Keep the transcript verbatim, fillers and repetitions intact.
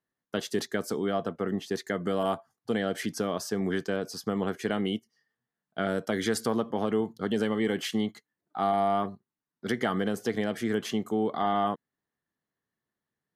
ta čtyřka, co udělala, ta první čtyřka byla to nejlepší, co asi můžete, co jsme mohli včera mít. E, takže z tohohle pohledu hodně zajímavý ročník a říkám, jeden z těch nejlepších ročníků a